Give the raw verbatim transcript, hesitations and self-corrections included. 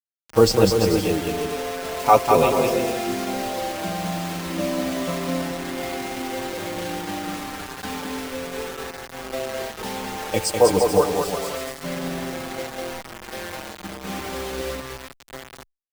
First limited. Calculate. Export report.